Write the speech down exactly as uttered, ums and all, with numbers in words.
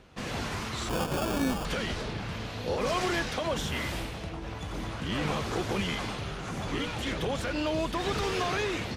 遮断体荒ぶれ魂、今ここに一騎当選の男となれ。